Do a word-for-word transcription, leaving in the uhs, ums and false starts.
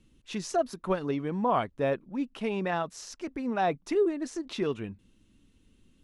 She subsequently remarked that we came out skipping like two innocent children.